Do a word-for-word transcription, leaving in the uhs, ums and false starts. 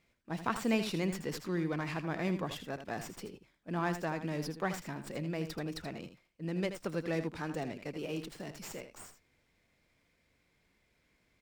My fascination into this grew when I had my own brush with adversity, when I was diagnosed with breast cancer in May twenty twenty, in the midst of the global pandemic at the age of thirty-six.